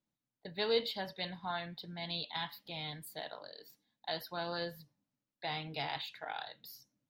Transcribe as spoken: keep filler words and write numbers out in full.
The village has been home to many Afghan settlers, as well as Bangash tribes.